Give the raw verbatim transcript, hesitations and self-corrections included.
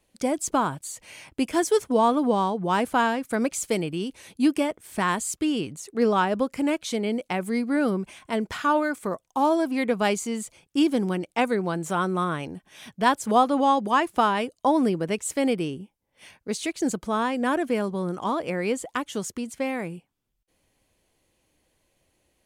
Dead spots. Because with wall-to-wall Wi-Fi from Xfinity, you get fast speeds, reliable connection in every room, and power for all of your devices, even when everyone's online. That's wall-to-wall Wi-Fi only with Xfinity. Restrictions apply, not available in all areas. Actual speeds vary.